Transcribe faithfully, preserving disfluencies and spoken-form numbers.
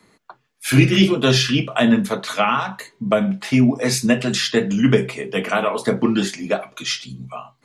Friedrich unterschrieb einen Vertrag beim T U S Nettelstedt-Lübbecke, der gerade aus der Bundesliga abgestiegen war.